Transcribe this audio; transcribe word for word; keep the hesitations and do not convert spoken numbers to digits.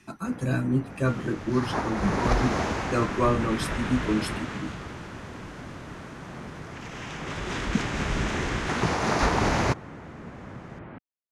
A tràmit cap recurs al dipòsit del qual no estigui constituït.